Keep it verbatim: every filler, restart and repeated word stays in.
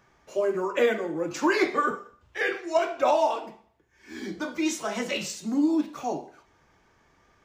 pointer and a retriever in one dog. The Vizsla has a smooth coat